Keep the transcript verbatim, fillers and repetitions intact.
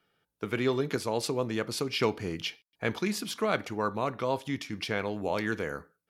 The video link is also on the episode show page, and please subscribe to our Mod Golf YouTube channel while you're there.